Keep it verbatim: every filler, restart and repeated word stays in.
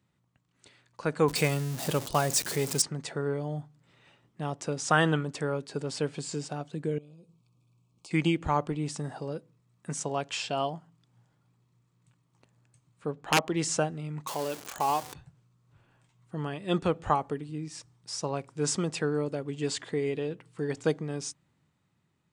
Click OK and hit apply to create this material. Now to assign the material to the surfaces, I have to go to two D properties and, and select shell. For property set name, call it prop. For my input properties, select this material that we just created. For your thickness,